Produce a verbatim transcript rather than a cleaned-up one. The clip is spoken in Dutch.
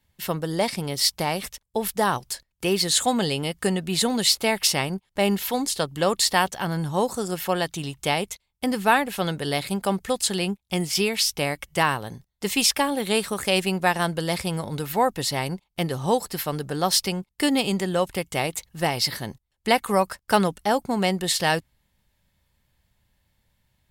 van beleggingen stijgt of daalt. Deze schommelingen kunnen bijzonder sterk zijn bij een fonds dat blootstaat aan een hogere volatiliteit en de waarde van een belegging kan plotseling en zeer sterk dalen. De fiscale regelgeving waaraan beleggingen onderworpen zijn en de hoogte van de belasting kunnen in de loop der tijd wijzigen. BlackRock kan op elk moment besluiten